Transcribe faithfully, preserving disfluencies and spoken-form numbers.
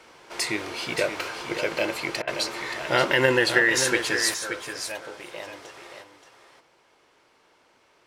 to heat up, which I've done a few times. Um, and then there's various um, and then switches, there's various switches, for example, the end.